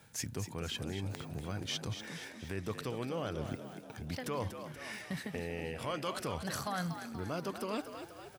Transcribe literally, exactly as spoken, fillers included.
צידו כל השנים, כמובן, אשתו, ודוקטור נועה לוי, ביתו. נכון, דוקטור? נכון. ומה הדוקטורט?